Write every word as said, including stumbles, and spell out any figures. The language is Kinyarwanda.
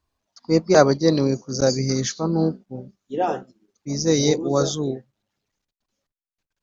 twebwe abagenewe kuzabiheshwa n'uko twizeye uwazuwe